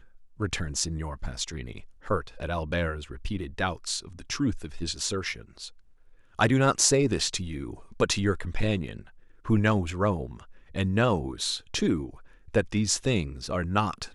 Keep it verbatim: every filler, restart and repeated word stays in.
returned Signor Pastrini, hurt at Albert's repeated doubts of the truth of his assertions. "I do not say this to you, but to your companion, who knows Rome, and knows, too, that these things are not